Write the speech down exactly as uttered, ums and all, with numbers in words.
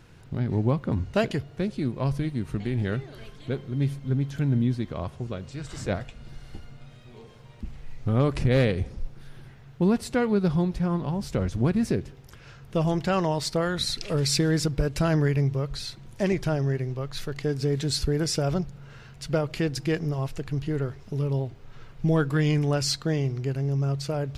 All right. Well, welcome. Thank you. Thank you, all three of you, for Thank being you. here. Let, let me let me turn the music off. Hold on, just a sec. Okay. Well, let's start with the Hometown All-Stars. What is it? The Hometown All-Stars are a series of bedtime reading books, anytime reading books for kids ages three to seven. It's about kids getting off the computer, a little more green, less screen, getting them outside